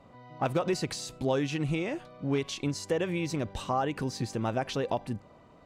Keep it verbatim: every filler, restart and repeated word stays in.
I've got this explosion here, which instead of using a particle system, I've actually opted